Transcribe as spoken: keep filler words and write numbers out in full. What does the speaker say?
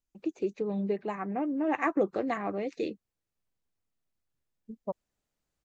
cái thị trường việc làm nó nó là áp lực cỡ nào rồi á chị?